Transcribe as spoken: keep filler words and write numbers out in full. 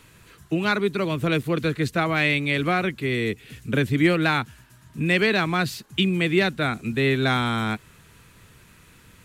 Un árbitro, González Fuertes, que estaba en el V A R, que recibió la nevera más inmediata de la